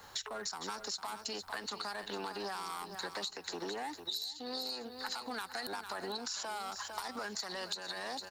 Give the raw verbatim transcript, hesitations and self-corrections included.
școli sau în alte spații pentru care primăria plătește chirie și fac un apel la părinți să aibă înțelegere